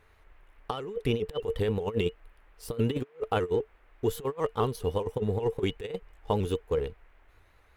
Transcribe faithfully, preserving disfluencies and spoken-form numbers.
আৰু তিনিটা পথে মৰ্নিক চণ্ডীগড় আৰু ওচৰৰ আন চহৰসমূহৰ সৈতে সংযোগ কৰে।